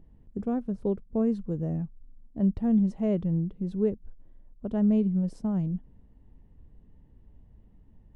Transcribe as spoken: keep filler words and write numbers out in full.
The driver thought boys were there, and turned his head and his whip, but I made him a sign.